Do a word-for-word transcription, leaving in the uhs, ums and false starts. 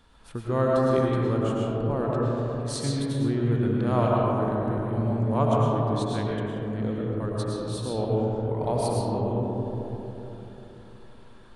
With regard to the intellectual part, he seems to leave it in doubt whether it can be only logically distinct from the other parts of the soul, or also